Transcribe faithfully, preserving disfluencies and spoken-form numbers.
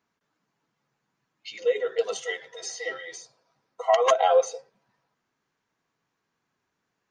He later illustrated this series, Carla Allison.